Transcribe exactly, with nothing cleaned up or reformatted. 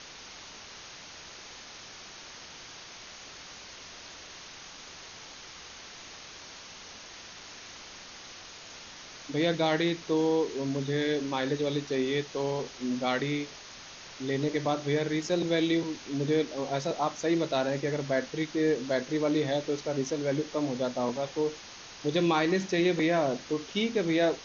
भैया गाड़ी तो मुझे माइलेज वाली चाहिए, तो गाड़ी लेने के बाद भैया रीसेल वैल्यू मुझे ऐसा आप सही बता रहे हैं कि अगर बैटरी के बैटरी वाली है तो इसका रीसेल वैल्यू कम हो जाता होगा, तो मुझे माइलेज चाहिए भैया। तो ठीक है भैया,